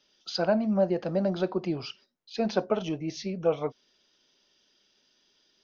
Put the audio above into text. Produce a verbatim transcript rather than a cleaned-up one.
seran immediatament executius, sense perjudici dels recursos.